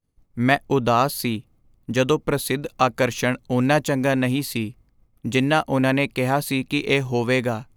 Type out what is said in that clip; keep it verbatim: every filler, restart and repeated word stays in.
ਮੈਂ ਉਦਾਸ ਸੀ ਜਦੋਂ ਪ੍ਰਸਿੱਧ ਆਕਰਸ਼ਣ ਓਨਾ ਚੰਗਾ ਨਹੀਂ ਸੀ ਜਿੰਨਾ ਉਨ੍ਹਾਂ ਨੇ ਕਿਹਾ ਸੀ ਕਿ ਇਹ ਹੋਵੇਗਾ।